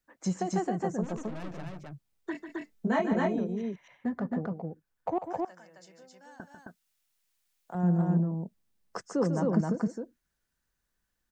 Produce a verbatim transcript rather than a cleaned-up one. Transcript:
実際されたやつさ、そうないじゃん。ないないのに、なんかこう、こう、こう、あの、靴をなくす